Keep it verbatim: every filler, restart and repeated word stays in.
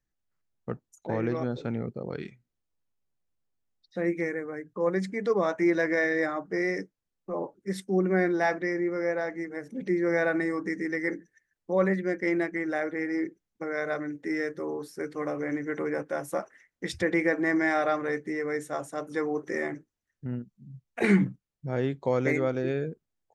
But सही college में बात है। ऐसा नहीं होता भाई। सही कह रहे भाई, कॉलेज की तो बात ही अलग है। यहाँ पे तो स्कूल में लाइब्रेरी वगैरह की फैसिलिटीज वगैरह नहीं होती थी, लेकिन कॉलेज में कहीं ना कहीं लाइब्रेरी वगैरह मिलती है, तो उससे थोड़ा बेनिफिट हो जाता है। स्टडी करने में आराम रहती है भाई, साथ साथ जब होते हैं। हम्म। भाई कॉलेज कहीं वाले